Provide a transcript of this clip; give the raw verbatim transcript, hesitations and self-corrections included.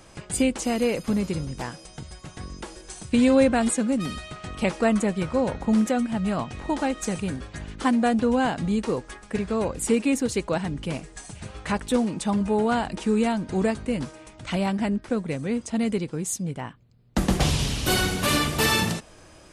세 차례 보내드립니다. 비오에이 방송은 객관적이고 공정하며 포괄적인 한반도와 미국 그리고 세계 소식과 함께 각종 정보와 교양, 오락 등 다양한 프로그램을 전해드리고 있습니다.